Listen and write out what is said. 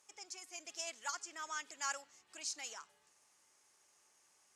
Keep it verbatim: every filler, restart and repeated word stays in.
చేసేందుకే రాజీనామా అంటున్నారు కృష్ణయ్య.